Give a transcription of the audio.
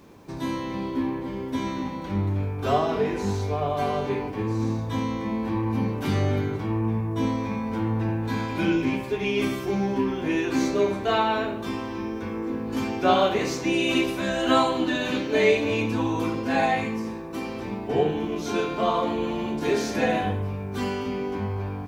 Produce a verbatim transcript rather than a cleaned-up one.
God is like this. De liefde die ik voel is nog daar. Dat is niet veranderd, nee, niet door tijd. Onze band is sterk.